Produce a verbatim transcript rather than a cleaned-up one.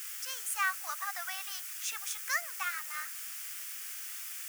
这下火炮的威力是不是更大了？